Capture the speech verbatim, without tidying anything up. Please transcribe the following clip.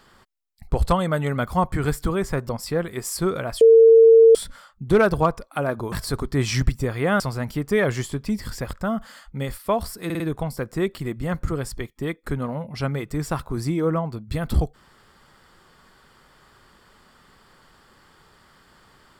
Pourtant, Emmanuel Macron a pu restaurer sa dette potentielle, et ce, à la suite de la droite à la gauche. Ce côté jupitérien, sans inquiéter, à juste titre, certains, mais force est de constater qu'il est bien plus respecté que ne l'ont jamais été Sarkozy et Hollande, bien trop.